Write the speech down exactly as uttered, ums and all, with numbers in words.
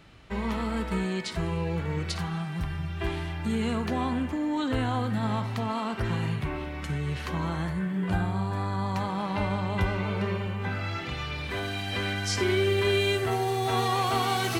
我的惆怅也忘不了那花开的烦恼，寂寞的